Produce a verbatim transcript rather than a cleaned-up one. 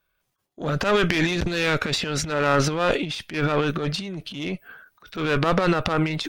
Łatały bieliznę, jaka się znalazła, i śpiewały godzinki, które baba na pamięć